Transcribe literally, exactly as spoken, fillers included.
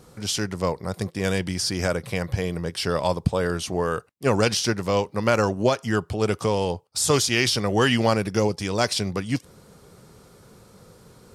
registered to vote. And I think the N A B C had a campaign to make sure all the players were, you know, registered to vote, no matter what your political association or where you wanted to go with the election. But you